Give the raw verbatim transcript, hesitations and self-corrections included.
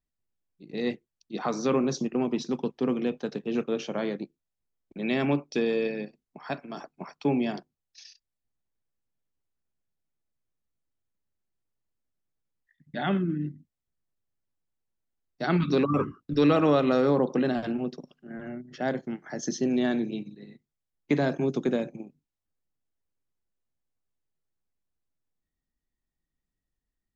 ايه، يحذروا الناس من اللي هم بيسلكوا الطرق اللي هي بتاعت الهجرة غير الشرعية دي، لأن هي موت آه، مح- مح- محتوم يعني. يا عم، يا عم دولار دولار ولا يورو كلنا هنموت. آه، مش عارف، محسسين يعني ال- كده هتموت وكده هتموت.